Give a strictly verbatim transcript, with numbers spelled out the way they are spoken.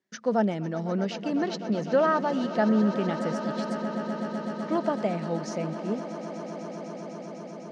Škované mnohonožky mrštně zdolávají kamínky na cestičce. Chlopaté housenky